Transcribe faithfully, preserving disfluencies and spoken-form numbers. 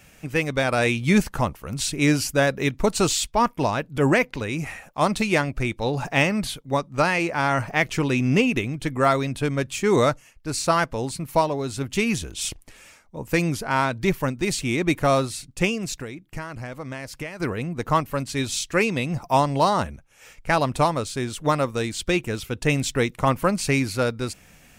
The thing about a youth conference is that it puts a spotlight directly onto young people and what they are actually needing to grow into mature disciples and followers of Jesus. Well, things are different this year because Teen Street can't have a mass gathering. The conference is streaming online. Callum Thomas is one of the speakers for Teen Street Conference. He's uh,